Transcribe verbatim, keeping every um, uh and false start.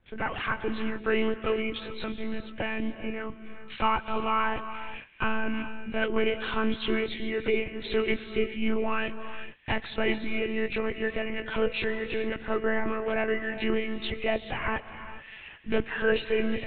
It's about what happens in your brain with beliefs. It's something that's been, you know, thought a lot, um, that when it comes to it, to your being. So if, if you want X Y Z and you're, joint, you're getting a coach or you're doing a program or whatever you're doing to get that, the person